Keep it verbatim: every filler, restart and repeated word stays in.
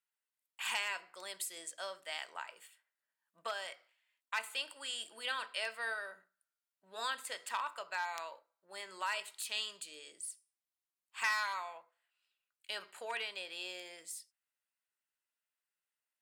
have glimpses of that life. But I think we, we don't ever want to talk about when life changes, how important it is